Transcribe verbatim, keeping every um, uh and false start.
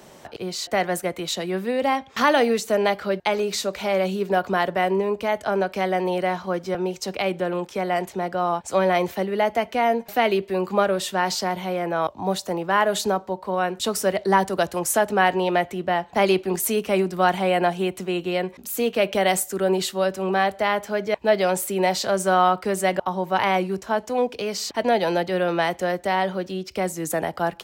és tervezgetés a jövőre. Hála jó Istennek, hogy elég sok helyre hívnak már bennünket, annak ellenére, hogy még csak egy dalunk jelent meg az online felületeken. Fellépünk Marosvásárhelyen a mostani városnapokon, sokszor látogatunk Szatmárnémetibe, fellépünk Székelyudvarhelyen a hétvégén, Székelykeresztúron is voltunk már, tehát hogy nagyon színes az a közeg, ahova eljuthatunk, és hát nagyon nagy örömmel tölt el, hogy így kezdőzenekarként